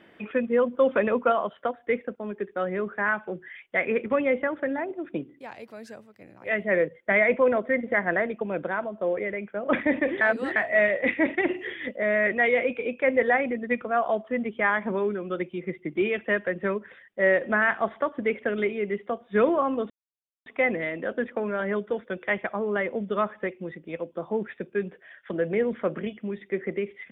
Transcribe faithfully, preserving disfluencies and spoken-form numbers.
Ik vind het heel tof en ook wel als stadsdichter vond ik het wel heel gaaf om... Ja, woon jij zelf in Leiden of niet? Ja, ik woon zelf ook in Leiden. Ja, zei het. Nou ja, ik woon al twintig jaar in Leiden. Ik kom uit Brabant, dat hoor je denk ik wel. Ja, uh, uh, nou ja, ik, ik kende Leiden natuurlijk wel al twintig jaar gewoon, omdat ik hier gestudeerd heb en zo. Uh, maar als stadsdichter leer je de stad zo anders kennen. En dat is gewoon wel heel tof. Dan krijg je allerlei opdrachten. Ik moest een keer op de hoogste punt van de meelfabriek moest ik een gedicht schrijven.